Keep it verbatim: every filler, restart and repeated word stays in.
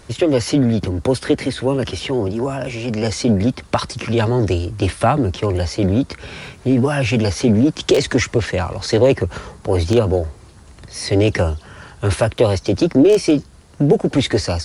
Question de la cellulite. On me pose très très souvent la question, on me dit voilà, j'ai de la cellulite, particulièrement des, des femmes qui ont de la cellulite. Ils disent voilà, j'ai de la cellulite, qu'est-ce que je peux faire? Alors c'est vrai qu'on pourrait se dire bon, ce n'est qu'un un facteur esthétique, mais c'est beaucoup plus que ça.